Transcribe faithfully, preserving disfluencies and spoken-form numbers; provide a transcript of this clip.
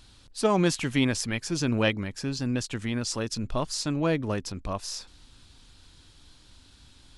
So Mister Venus mixes and W E G mixes, and Mister Venus lights and puffs and W E G lights and puffs.